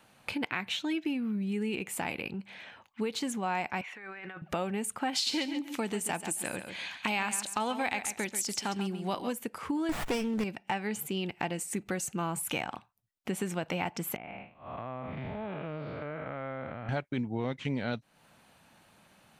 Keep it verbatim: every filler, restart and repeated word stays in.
can actually be really exciting, which is why I threw in a bonus question for this episode. I asked all of our experts to tell me what was the coolest thing they've ever seen at a super small scale. This is what they had to say. Uh, I had been working at